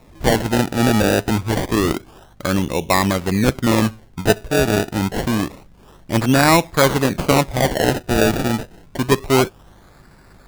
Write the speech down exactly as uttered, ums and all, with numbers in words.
president in American history, earning Obama the nickname Deporter-in-Chief. And now President Trump has aspirations to deport